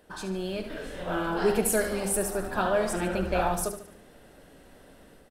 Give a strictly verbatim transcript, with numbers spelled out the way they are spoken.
you need. Uh, we could certainly assist with colors, and I think they also